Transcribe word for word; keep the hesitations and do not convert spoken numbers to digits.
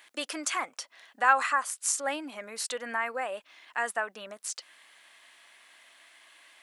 Be content, thou hast slain him who stood in thy way, as thou deemedst.